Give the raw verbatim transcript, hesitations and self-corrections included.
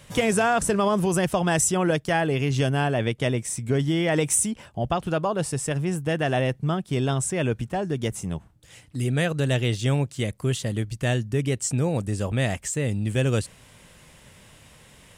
quinze heures, c'est le moment de vos informations locales et régionales avec Alexis Goyer. Alexis, on parle tout d'abord de ce service d'aide à l'allaitement qui est lancé à l'hôpital de Gatineau. Les mères de la région qui accouchent à l'hôpital de Gatineau ont désormais accès à une nouvelle ressource.